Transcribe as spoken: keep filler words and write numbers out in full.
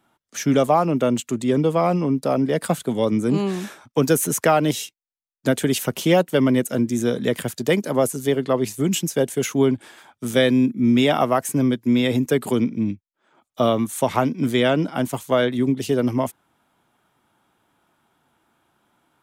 Schüler waren und dann Studierende waren und dann Lehrkraft geworden sind. Mhm. Und das ist gar nicht natürlich verkehrt, wenn man jetzt an diese Lehrkräfte denkt, aber es wäre, glaube ich, wünschenswert für Schulen, wenn mehr Erwachsene mit mehr Hintergründen ähm, vorhanden wären, einfach weil Jugendliche dann nochmal auf